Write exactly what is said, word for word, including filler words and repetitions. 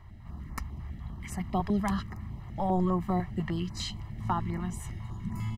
It's like bubble wrap all over the beach. Fabulous.